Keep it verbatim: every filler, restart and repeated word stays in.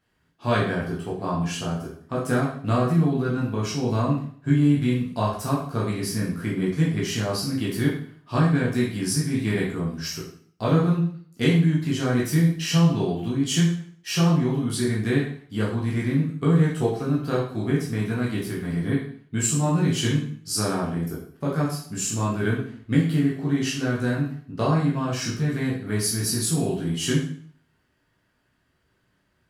Hayber'de toplanmışlardı. Hatta Nadiroğullarının başı olan Hüyey bin Ahtab kabilesinin kıymetli eşyasını getirip Hayber'de gizli bir yere gömmüştü. Arap'ın en büyük ticareti Şam'da olduğu için Şam yolu üzerinde Yahudilerin öyle toplanıp da kuvvet meydana getirmeleri Müslümanlar için zararlıydı. Fakat Müslümanların Mekkeli Kureyşlilerden daima şüphe ve vesvesesi olduğu için